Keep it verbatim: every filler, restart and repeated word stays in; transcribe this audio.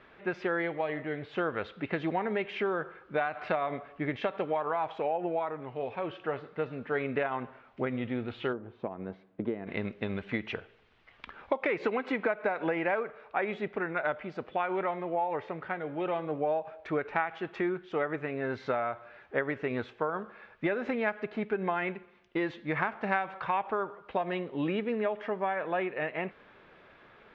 this area while you're doing service, because you want to make sure that um, you can shut the water off so all the water in the whole house doesn't drain down when you do the service on this again in, in the future. Okay, so once you've got that laid out, I usually put a piece of plywood on the wall or some kind of wood on the wall to attach it to, so everything is, uh, everything is firm. The other thing you have to keep in mind is you have to have copper plumbing leaving the ultraviolet light and, and